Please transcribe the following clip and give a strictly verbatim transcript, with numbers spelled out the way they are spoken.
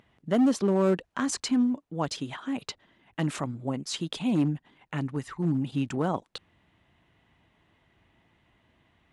Then this lord asked him what he hight, and from whence he came, and with whom he dwelt.